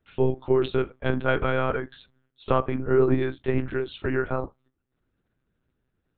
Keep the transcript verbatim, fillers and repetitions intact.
Full course of antibiotics. Stopping early is dangerous for your health.